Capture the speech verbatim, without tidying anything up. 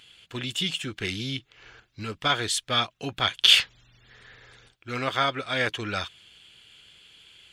politiques du pays ne paraissent pas opaques. L'honorable Ayatollah